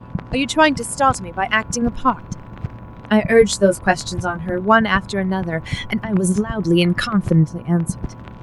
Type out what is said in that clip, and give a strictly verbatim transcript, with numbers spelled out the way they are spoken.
Are you trying to startle me by acting a part? I urged those questions on her, one after another, and I was loudly and confidently answered.